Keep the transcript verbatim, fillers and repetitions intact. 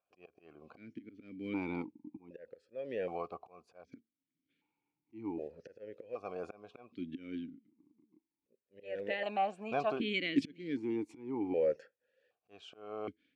ilyet élünk. Hát igazából erre mondják azt, hogy na milyen volt a koncert. Jó, tehát amikor hazamegy az ember, és nem tudja, hogy értelmezni, nem csak tud, érezni. Csak érzi, hogy egyszerűen jó volt. És,